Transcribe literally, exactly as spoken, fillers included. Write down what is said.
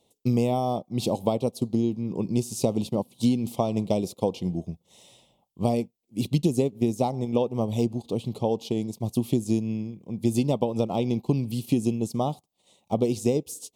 mehr mich auch weiterzubilden und nächstes Jahr will ich mir auf jeden Fall ein geiles Coaching buchen. Weil ich biete selbst, wir sagen den Leuten immer, hey, bucht euch ein Coaching, es macht so viel Sinn und wir sehen ja bei unseren eigenen Kunden, wie viel Sinn das macht, aber ich selbst